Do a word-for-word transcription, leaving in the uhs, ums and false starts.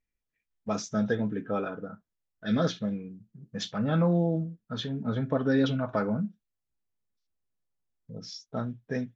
Bastante complicado, la verdad. Además, pues, en España no hubo hace un, hace un par de días un apagón bastante